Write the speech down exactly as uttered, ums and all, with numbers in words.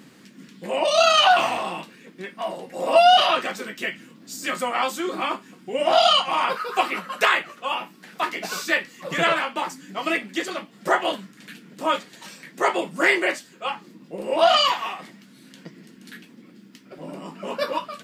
Oh! Oh, oh, I got you the kick. So, so Alsu, huh? Oh, oh, fucking die! Oh, fucking shit! Get out of that box! I'm gonna get you with a purple punch! Purple rain, bitch! Uh, oh!